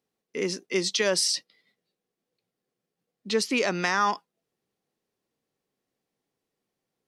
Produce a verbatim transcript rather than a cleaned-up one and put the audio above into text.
is is just just the amount